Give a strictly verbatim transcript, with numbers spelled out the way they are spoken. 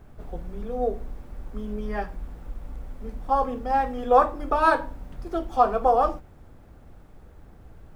ผมมีลูกมีเมียมีพ่อมีแม่มีรถมีบ้านที่ต้องผ่อนนะบอส